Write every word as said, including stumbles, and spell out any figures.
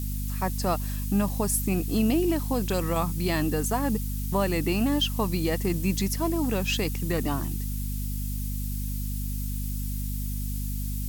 حتی نخستین ایمیل خود را راه بیاندازد، والدینش هویت دیجیتال او را شکل دادند.